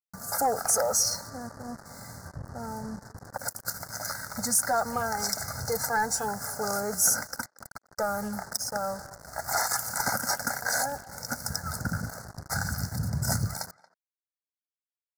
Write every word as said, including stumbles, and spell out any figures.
forces. Mm-hmm. um, I just got my differential fluids done, so